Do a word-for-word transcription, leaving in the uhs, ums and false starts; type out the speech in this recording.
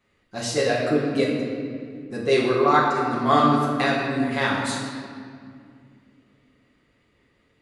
I said I couldn't get them, that they were locked in the Monmouth Avenue house.